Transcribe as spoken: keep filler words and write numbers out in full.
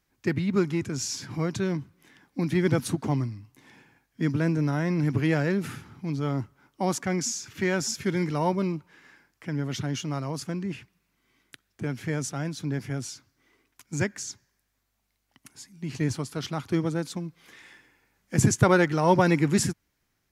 der Bibel geht es heute und wie wir dazu kommen. Wir blenden ein Hebräer elf, unser Ausgangsvers für den Glauben, kennen wir wahrscheinlich schon alle auswendig. Der Vers eins und der Vers sechs. Ich lese aus der Schlachterübersetzung. Es ist aber der Glaube eine gewisse